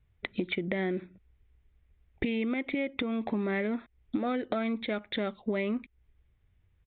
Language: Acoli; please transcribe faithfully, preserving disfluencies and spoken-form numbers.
icudan. Pii ma tye tung kumalo mol ony cokcok weng